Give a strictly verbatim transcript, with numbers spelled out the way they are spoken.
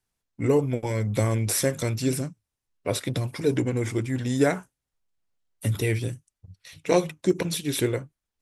L'homme, euh, dans cinq ans, dix ans, parce que dans tous les domaines aujourd'hui, l'I A intervient. Toi, que penses-tu de cela?